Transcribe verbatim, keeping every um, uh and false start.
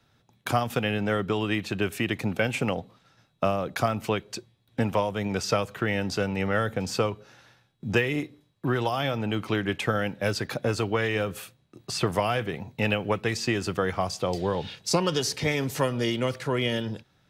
confident in their ability to defeat a conventional uh, conflict involving the South Koreans and the Americans. So they rely on the nuclear deterrent as a, as a way of surviving in a, what they see as a very hostile world. Some of this came from the North Korean